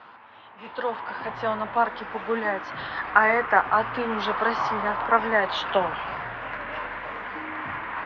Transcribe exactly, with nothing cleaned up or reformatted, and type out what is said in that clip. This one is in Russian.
Ветровка хотела на парке погулять, а это, а ты уже просили отправлять что?